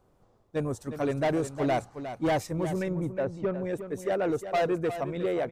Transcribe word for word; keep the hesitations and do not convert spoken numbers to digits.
de nuestro calendario escolar y hacemos una invitación muy especial a los padres de familia y a